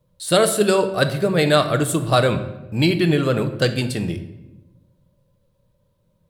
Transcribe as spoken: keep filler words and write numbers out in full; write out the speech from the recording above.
సరస్సులో అధికమైన అడుసు భారం నీటి నిల్వను తగ్గించింది.